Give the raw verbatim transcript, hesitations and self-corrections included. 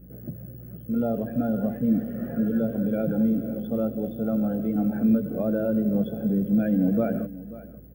بسم الله الرحمن الرحيم. الحمد لله رب العالمين، والصلاة والسلام على نبينا محمد وعلى آله وصحبه أجمعين، وبعد.